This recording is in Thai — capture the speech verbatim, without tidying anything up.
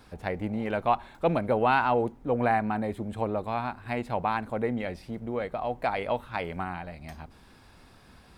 ใช้ที่นี่แล้วก็ก็เหมือนกับว่าเอาโรงแรมมาในชุมชนแล้วก็ให้ชาวบ้านเขาได้มีอาชีพด้วยก็เอาไก่เอาไข่มาอะไรอย่างเงี้ยครับ